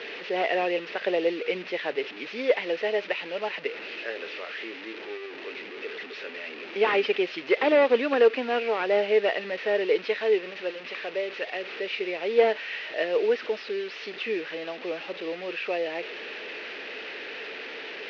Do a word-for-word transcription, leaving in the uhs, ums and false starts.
الهيئة المستقلة للانتخابات الليبية. أهلا وسهلا صباح النور، مرحبا. أهلا صباح الخير لكم وكل المستمعين. يعيشك يا سيدي. ألوغ اليوم لو كان نرجع على هذا المسار الانتخابي بالنسبة للانتخابات التشريعية، ويسكون سو سيتو، خلينا نقول نحط الأمور شوية هكا.